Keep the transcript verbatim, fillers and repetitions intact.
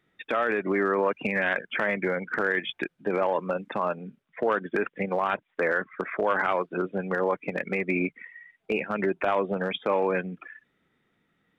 started, we were looking at trying to encourage d- development on four existing lots there for four houses, and we were looking at maybe eight hundred thousand or so in